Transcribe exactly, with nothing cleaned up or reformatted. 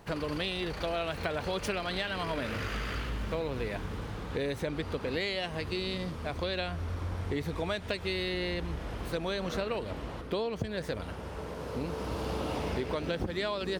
Están dormir hasta las ocho de la mañana más o menos, todos los días. Eh, se han visto peleas aquí afuera y se comenta que se mueve mucha droga, todos los fines de semana. ¿Mm? Y cuando es feriado, al día